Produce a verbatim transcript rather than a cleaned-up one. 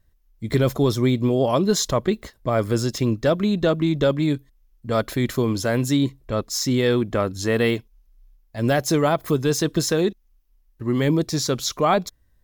You can of course read more on this topic by visiting w w w dot food for mzansi dot co dot z a. And that's a wrap for this episode. Remember to subscribe